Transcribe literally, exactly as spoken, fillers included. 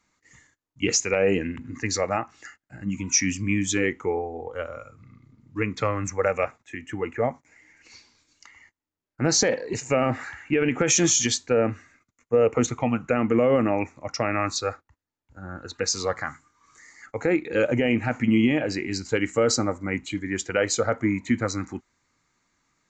yesterday and, and things like that. And you can choose music or um, ringtones, whatever, to, to wake you up. And that's it. If uh, you have any questions, just uh, uh, post a comment down below, and I'll I'll try and answer uh, as best as I can. Okay. Uh, again, Happy New Year, as it is the thirty-first, and I've made two videos today. So happy two thousand fourteen.